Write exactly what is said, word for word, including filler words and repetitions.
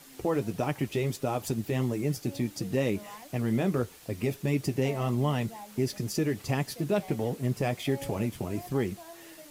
support of the Doctor James Dobson Family Institute today. And remember, a gift made today online is considered tax deductible in tax year twenty twenty-three.